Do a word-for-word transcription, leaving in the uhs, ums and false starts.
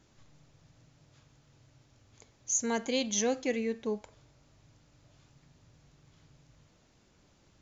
смотреть джокер ютуб